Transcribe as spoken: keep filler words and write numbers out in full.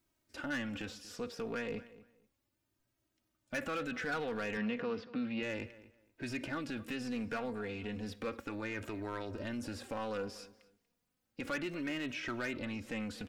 Time just slips away. I thought of the travel writer Nicolas Bouvier, whose account of visiting Belgrade in his book The Way of the World ends as follows. If I didn't manage to write anything substantial